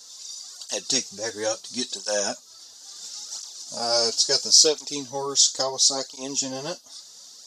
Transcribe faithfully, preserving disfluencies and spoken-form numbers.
Had to take the battery out to get to that. Uh, it's got the seventeen horse Kawasaki engine in it.